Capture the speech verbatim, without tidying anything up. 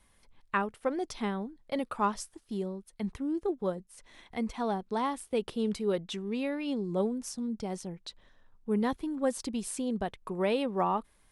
out from the town and across the fields and through the woods until at last they came to a dreary, lonesome desert, where nothing was to be seen but gray rocks